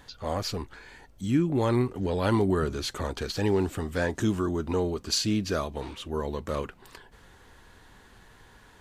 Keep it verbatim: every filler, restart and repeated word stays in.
Awesome. You won, well, I'm aware of this contest. Anyone from Vancouver would know what the Seeds albums were all about.